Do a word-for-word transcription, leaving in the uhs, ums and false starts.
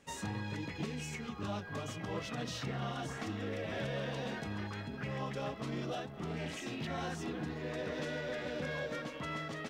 С этой песней так возможно счастье. Много было песен на земле.